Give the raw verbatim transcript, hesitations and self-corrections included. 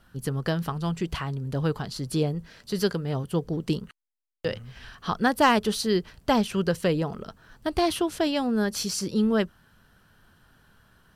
你怎么跟房仲去谈你们的汇款时间，所以这个没有做固定。对，好，那再来就是代书的费用了。那代书费用呢，其实因为